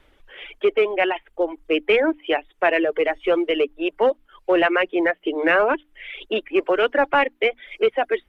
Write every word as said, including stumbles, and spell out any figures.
que tenga las competencias para la operación del equipo o la máquina asignada, y que por otra parte esa persona